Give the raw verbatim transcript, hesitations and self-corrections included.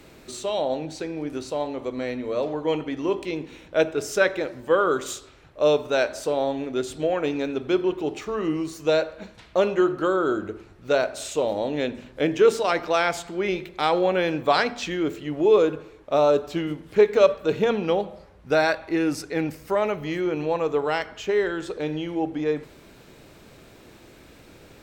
Song, Sing We the Song of Emmanuel. We're going to be looking at the second verse of that song this morning and the biblical truths that undergird that song. And, and just like last week, I want to invite you, if you would, uh, to pick up the hymnal that is in front of you in one of the rack chairs, and you will be able